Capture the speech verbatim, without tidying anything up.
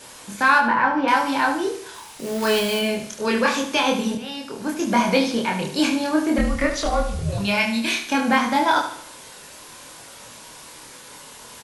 صعب قوي قوي قوي. و... والواحد تعب هناك. بصي اتبهدلت يا امل، يعني بصي ده ما كانش عادي، يعني كان بهدله